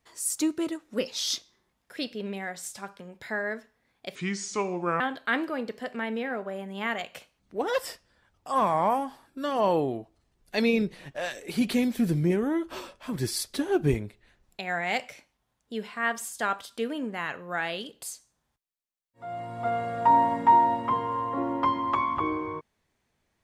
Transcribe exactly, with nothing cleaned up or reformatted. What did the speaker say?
Stupid wish. Creepy mirror-stalking perv. If he's still around, I'm going to put my mirror away in the attic. What? Aw, no. I mean, uh, he came through the mirror? How disturbing. Eric, you have stopped doing that, right?